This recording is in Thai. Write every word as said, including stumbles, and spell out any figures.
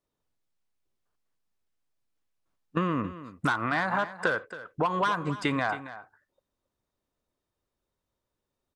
อืมหนังนะถ้าเกิดว่างๆจริงๆอ่ะ